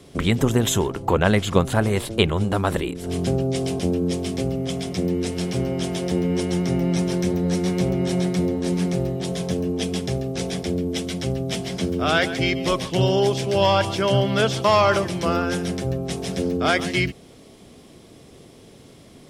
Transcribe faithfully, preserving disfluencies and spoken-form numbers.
Vientos del Sur con Alex González en Onda Madrid. I keep a close watch on this heart of mine. I keep